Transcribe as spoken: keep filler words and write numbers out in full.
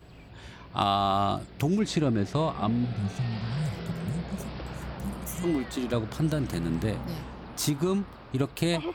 아, 동물 실험에서 암 발생률이 물질이라고 판단되는데 네. 지금 이렇게